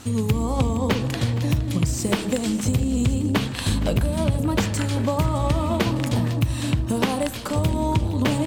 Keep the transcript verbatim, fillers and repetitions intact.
Whoa, was seventeen, a girl has much to boast. Her heart is cold when